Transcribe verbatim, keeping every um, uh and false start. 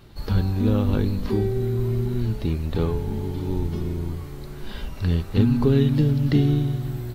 Thành là hạnh phúc tìm đâu ngày em quay lưng đi.